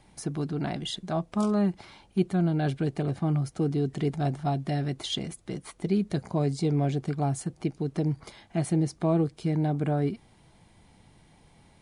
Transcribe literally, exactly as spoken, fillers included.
se budu najviše dopale i to na naš broj telefona u studiju tri dva dva devet šest pet tri. Također možete glasati putem es em es poruke na broj